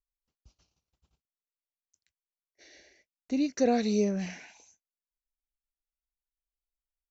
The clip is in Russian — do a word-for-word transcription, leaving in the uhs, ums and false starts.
три королевы